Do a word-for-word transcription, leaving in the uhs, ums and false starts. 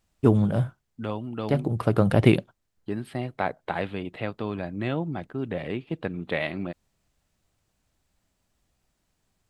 chung nữa, Đúng chắc đúng, cũng phải cần cải thiện. chính xác. Tại tại vì theo tôi là nếu mà cứ để cái tình trạng mà